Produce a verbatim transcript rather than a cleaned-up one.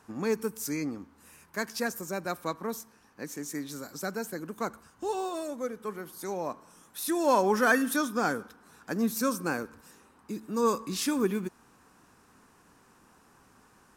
Мы это ценим. Как часто, задав вопрос, Алексей Алексеевич задаст, я говорю, как? О, говорит, уже все. Все, уже они все знают. Они все знают. И, но еще вы любите